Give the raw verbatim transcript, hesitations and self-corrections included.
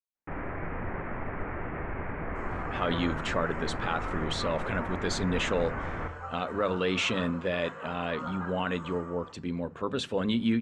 how you've charted this path for yourself, kind of with this initial uh, revelation that uh, you wanted your work to be more purposeful. And you, you,